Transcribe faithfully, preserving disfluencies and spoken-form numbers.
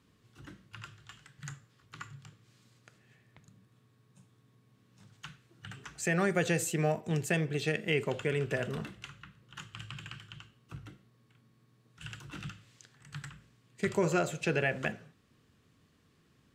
Se noi facessimo un semplice eco qui all'interno, che cosa succederebbe?